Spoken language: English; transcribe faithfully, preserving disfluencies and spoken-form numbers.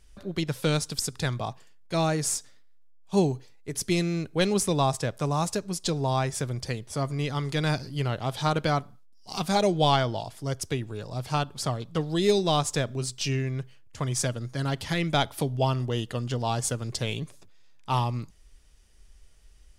will be the first of September. Guys, oh, it's been, when was the last ep? The last ep was July seventeenth. So I've, I'm gonna, you know, I've had about, I've had a while off. Let's be real. I've had, sorry, the real last ep was June twenty-seventh. Then I came back for one week on July seventeenth. Um,